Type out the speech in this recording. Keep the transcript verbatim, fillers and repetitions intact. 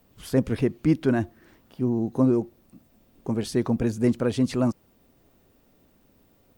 sempre repito, né, que o, quando eu conversei com o presidente para a gente lançar